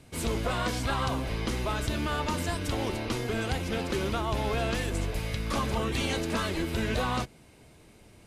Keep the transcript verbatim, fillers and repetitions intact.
Super schlau, weiß immer, was er tut, berechnet genau, er ist kontrolliert, kein Gefühl da.